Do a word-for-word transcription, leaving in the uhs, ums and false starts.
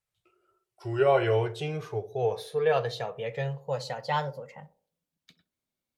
主要由金属或塑料的小别针或小夹子组成。